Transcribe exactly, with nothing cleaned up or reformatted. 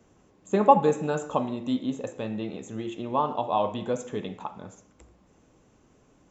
Singapore business community is expanding its reach in one of our biggest trading partners